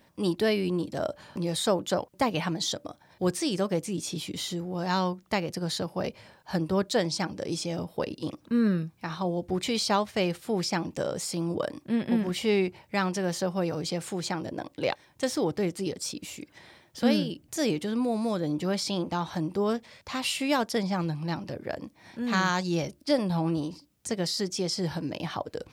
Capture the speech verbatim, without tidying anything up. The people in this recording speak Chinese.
你对于你的你的受众带给他们什么。我自己都给自己期许是我要带给这个社会很多正向的一些回应，嗯，然后我不去消费负向的新闻，嗯嗯，我不去让这个社会有一些负向的能量，这是我对自己的期许。所以这也就是默默的你就会吸引到很多他需要正向能量的人，嗯，他也认同你这个世界是很美好的，